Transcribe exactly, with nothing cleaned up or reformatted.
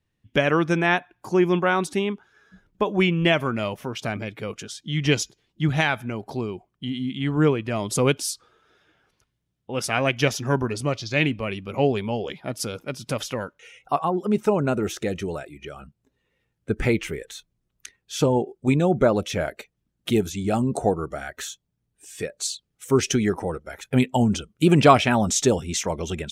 better than that Cleveland Browns team, but we never know first-time head coaches. You just, you have no clue. You, you really don't. So it's, listen, I like Justin Herbert as much as anybody, but holy moly, that's a that's a tough start. I'll, I'll, let me throw another schedule at you, John. The Patriots. So we know Belichick gives young quarterbacks fits. First two-year quarterbacks. I mean, owns them. Even Josh Allen still he struggles against.